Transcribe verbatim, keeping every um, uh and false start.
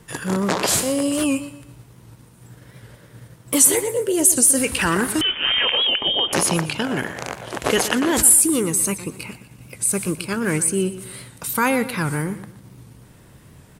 Okay. Is there going to be a specific counter for the same counter? Because I'm not seeing a second, ca second counter. I see a fryer counter.